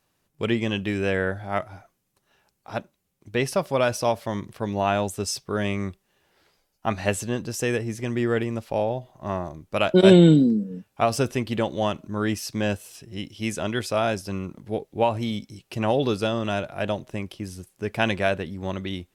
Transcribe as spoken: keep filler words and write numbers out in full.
What are you going to do there? I, I, based off what I saw from, from Lyles this spring, I'm hesitant to say that he's going to be ready in the fall. Um, but I, mm. I I also think you don't want Maurice Smith. He he's undersized, and w- while he, he can hold his own, I I don't think he's the kind of guy that you want to be